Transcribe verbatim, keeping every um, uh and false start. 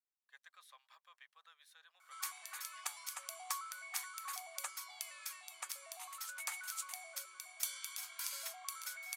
କେତେକ ସମ୍ଭାବ୍ୟ ବିପଦ ବିଷୟରେ ମୁଁ